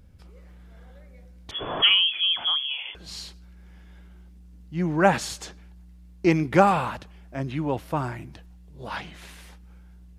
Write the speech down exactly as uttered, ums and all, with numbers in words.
You rest in God and you will find life.